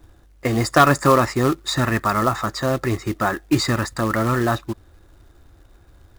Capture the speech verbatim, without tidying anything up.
En esta restauración se reparó la fachada principal y se restauraron las bujías.